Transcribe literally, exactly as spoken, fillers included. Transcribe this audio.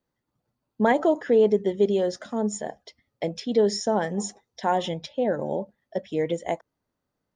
Michael created the video's concept, and Tito's sons, Taj and Terrell, appeared as extras.